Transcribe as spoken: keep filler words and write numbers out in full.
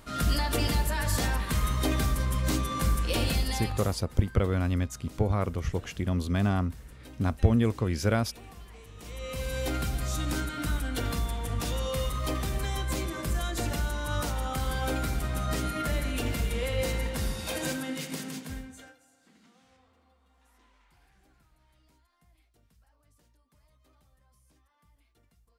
Ktorá sa pripravuje na nemecký pohár, došlo k štyrom zmenám. Na pondelkový zrast